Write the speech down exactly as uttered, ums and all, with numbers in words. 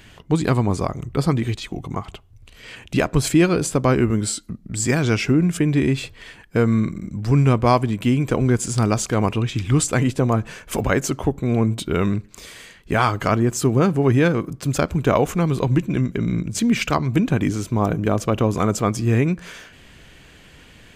Muss ich einfach mal sagen. Das haben die richtig gut gemacht. Die Atmosphäre ist dabei übrigens sehr, sehr schön, finde ich. Ähm, wunderbar, wie die Gegend da umgesetzt ist in Alaska. Man hat so richtig Lust, eigentlich da mal vorbeizugucken. Und ähm, ja, gerade jetzt so, wo wir hier zum Zeitpunkt der Aufnahme ist auch mitten im, im ziemlich strammen Winter dieses Mal im Jahr zwanzig einundzwanzig hier hängen.